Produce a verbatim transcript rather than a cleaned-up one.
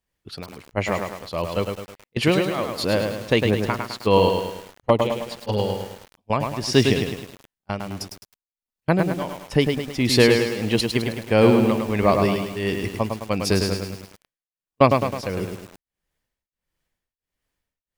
loosen that much pressure off myself. So it's really about uh, taking a task or project or life decision and kind of not taking it too seriously and just giving it a go and not worrying about the, the, the consequences. And not necessarily